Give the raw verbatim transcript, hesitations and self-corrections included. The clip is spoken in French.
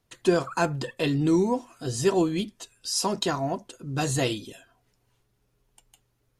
Docteur Abd El-Nour, zéro huit, cent quarante Bazeilles